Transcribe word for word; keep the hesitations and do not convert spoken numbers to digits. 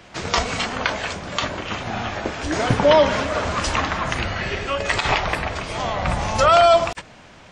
You got close.